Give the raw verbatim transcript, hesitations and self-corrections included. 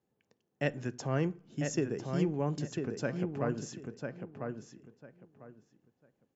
At the time, he At said that time, he wanted he to protect her privacy. Protect her privacy. Protect her privacy.